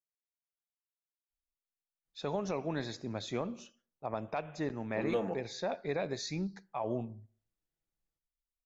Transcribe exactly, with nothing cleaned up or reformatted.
Segons algunes estimacions, l'avantatge numèric persa era de cinc a un.